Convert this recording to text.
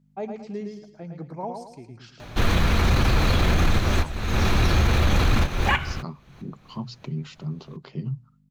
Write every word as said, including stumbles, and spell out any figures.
eigentlich ein Gebrauchsgegenstand? So, ein Gebrauchsgegenstand, okay.